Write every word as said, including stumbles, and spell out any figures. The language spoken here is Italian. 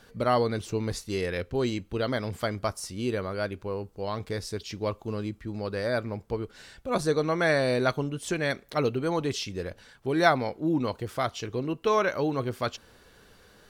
bravo nel suo mestiere. Poi pure a me non fa impazzire, magari può, può anche esserci qualcuno di più moderno, un po' più, però secondo me la conduzione, allora dobbiamo decidere, vogliamo uno che faccia il conduttore o uno che faccia